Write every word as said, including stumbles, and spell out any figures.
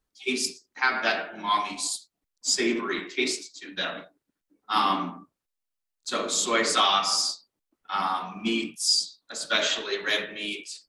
taste, have that umami, savory taste to them. Um, so soy sauce, um, meats, especially red meat,